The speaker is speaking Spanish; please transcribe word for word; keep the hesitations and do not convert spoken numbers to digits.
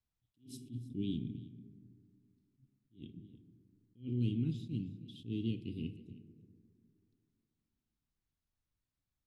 Krispy Kreme. Bien. Por la imagen, yo diría que es este.